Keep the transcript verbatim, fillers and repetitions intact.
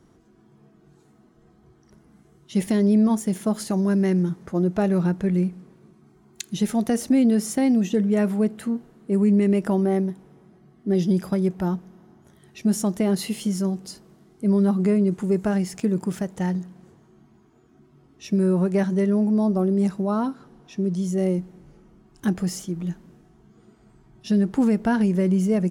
J'ai fait un immense effort sur moi-même pour ne pas le rappeler. J'ai fantasmé une scène où je lui avouais tout et où il m'aimait quand même, mais je n'y croyais pas. Je me sentais insuffisante et mon orgueil ne pouvait pas risquer le coup fatal. Je me regardais longuement dans le miroir, je me disais « impossible ». Je ne pouvais pas rivaliser avec